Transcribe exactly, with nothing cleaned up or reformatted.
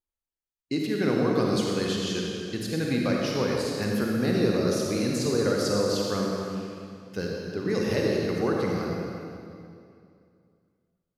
If you're going to work on this relationship, it's going to be by choice. And for many of us, we insulate ourselves from the, the real headache of working on it.